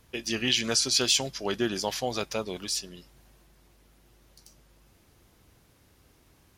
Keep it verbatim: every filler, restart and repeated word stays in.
et dirige une association pour aider les enfants atteints de leucémie.